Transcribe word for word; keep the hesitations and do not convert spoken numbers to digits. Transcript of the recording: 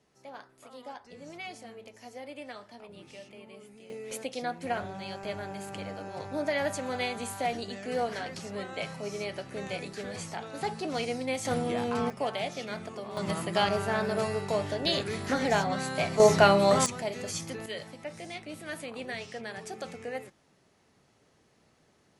では次がイルミネーションを見てカジュアルディナーを食べに行く予定ですっていう素敵なプランの予定なんですけれども、本当に私もね実際に行くような気分でコーディネート組んで行きました。さっきもイルミネーションコーデっていうのあったと思うんですが、レザーのロングコートにマフラーをして防寒をしっかりとしつつ、せっかくねクリスマスにディナー行くならちょっと特別